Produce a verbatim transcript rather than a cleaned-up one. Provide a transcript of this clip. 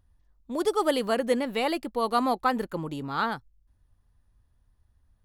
முதுகு வலி வருதுன்னு வேலைக்கு போகாம உட்கார்ந்திருக்க முடியுமா?